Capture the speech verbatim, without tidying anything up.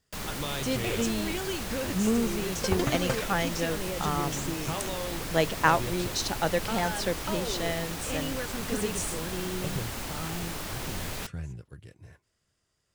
Did the movie do any kind of um, like outreach to other cancer patients? And because it's trend that we're getting in.